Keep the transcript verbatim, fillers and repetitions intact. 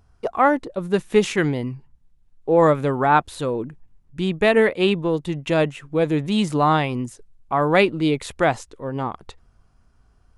The art of the fisherman, or of the rhapsode, be better able to judge whether these lines are rightly expressed or not.